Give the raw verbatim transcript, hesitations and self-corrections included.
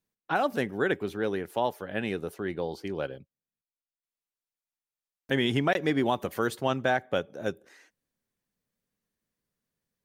I don't think Riddick was really at fault for any of the three goals he let in. I mean, he might maybe want the first one back, but uh,